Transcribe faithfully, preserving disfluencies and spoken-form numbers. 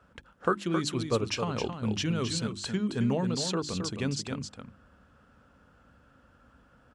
Hercules was but a child when Juno sent two enormous serpents against him.